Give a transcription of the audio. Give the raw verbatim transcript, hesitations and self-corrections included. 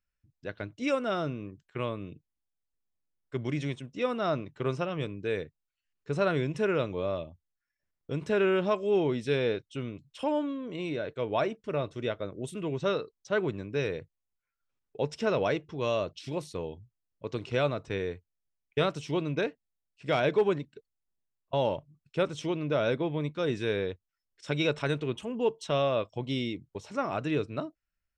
약간 뛰어난 그런 그 무리 중에 좀 뛰어난 그런 사람이었는데 그 사람이 은퇴를 한 거야. 은퇴를 하고 이제 좀 처음이 약간 와이프랑 둘이 약간 오순도고 살 살고 있는데 어떻게 하다 와이프가 죽었어. 어떤 개한테 걔한테 죽었는데 걔가 알고 보니까 어 걔한테 죽었는데 알고 보니까 이제 자기가 다녔던 그 청부업차 거기 뭐 사장 아들이었나?